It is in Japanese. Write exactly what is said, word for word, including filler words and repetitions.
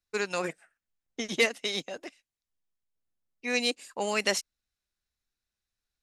来るのが嫌で嫌で。急に思い出し